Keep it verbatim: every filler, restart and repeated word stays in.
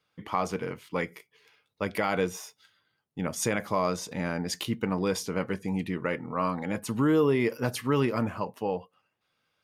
positive, like like God is, you know, Santa Claus and is keeping a list of everything you do right and wrong. And it's really, that's really unhelpful